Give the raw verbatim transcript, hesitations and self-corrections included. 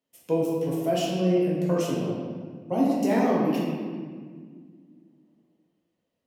both professionally and personally. Write it down.